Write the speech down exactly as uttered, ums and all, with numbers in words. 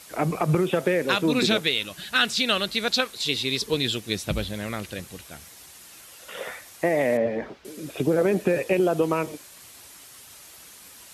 A, a bruciapelo. A subito. bruciapelo. Anzi, no, non ti facciamo. Sì, ci rispondi su questa, poi ce n'è un'altra importante. Eh, sicuramente è la domanda